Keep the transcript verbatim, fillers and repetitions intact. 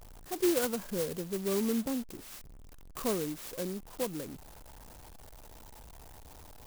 Have you ever heard of the Roman donkeys, Corinth and Quadling?